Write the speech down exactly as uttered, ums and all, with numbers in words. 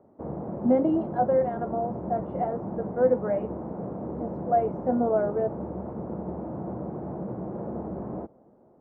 Many other animals, such as the vertebrates, display similar rhythms.